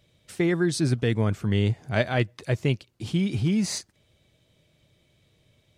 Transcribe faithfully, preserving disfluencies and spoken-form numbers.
Favors is a big one for me. I I, I think he he's